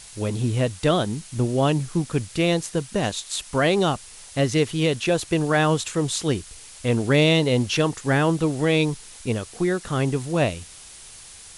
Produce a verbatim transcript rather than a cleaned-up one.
When he had done, the one who could dance the best sprang up as if he had just been roused from sleep, and ran and jumped round the ring in a queer kind of way.